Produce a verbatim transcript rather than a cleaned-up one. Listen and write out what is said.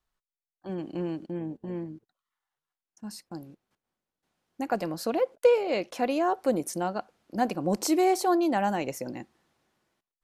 うんうんうんうん。確かに。なんかでもそれってキャリアアップにつなが、なんていうかモチベーションにならないですよね。